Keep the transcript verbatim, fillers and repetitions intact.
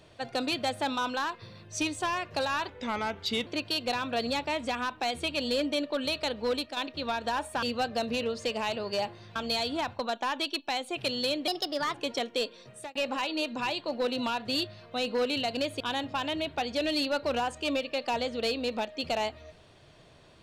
गंभीर दर्शन मामला सिरसा कलार थाना क्षेत्र के ग्राम रनिया का, जहां पैसे के लेन देन को लेकर गोलीकांड की वारदात युवक गंभीर रूप से घायल हो गया सामने आई है। आपको बता दें कि पैसे के लेन देन के विवाद के चलते सगे भाई ने भाई को गोली मार दी। वहीं गोली लगने से आनन फानन में परिजनों ने युवक को राजकीय मेडिकल कॉलेज उरई में भर्ती कराया।